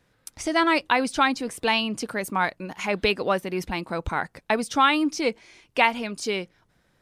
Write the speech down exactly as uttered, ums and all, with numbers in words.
So then I, I was trying to explain to Chris Martin how big it was that he was playing Croke Park. I was trying to get him to